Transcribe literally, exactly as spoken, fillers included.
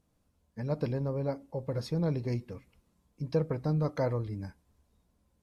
En la telenovela "Operación Alligator", interpretando a Carolina.